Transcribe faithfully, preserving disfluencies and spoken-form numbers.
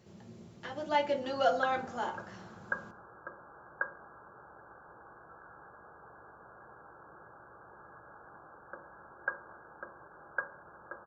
I would like a new alarm clock.